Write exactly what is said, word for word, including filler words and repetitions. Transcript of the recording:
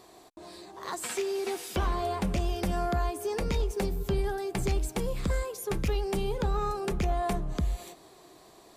I see the fire in your eyes, it makes me feel, it takes me high, so bring it on, girl.